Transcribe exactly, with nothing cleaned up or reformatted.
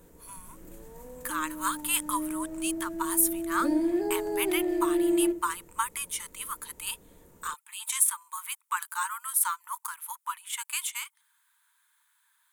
કાઢવા કે અવરોધની તપાસ વિના એમ્બેડેડ પાણીની પાઇપ માટે જતી વખતે આપણે જે સંભવિત પડકારોનો સામનો કરવો પડી શકે છે